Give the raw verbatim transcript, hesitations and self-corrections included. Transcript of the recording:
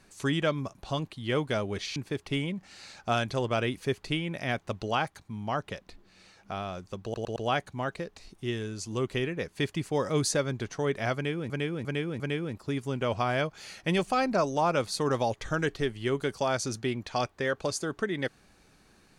Freedom Punk Yoga with fifteen uh, until about eight fifteen at the Black Market. Uh, the Black Market is located at fifty-four oh seven Detroit Avenue, Avenue, Avenue, Avenue in Cleveland, Ohio. And you'll find a lot of sort of alternative yoga classes being taught there. Plus, they're pretty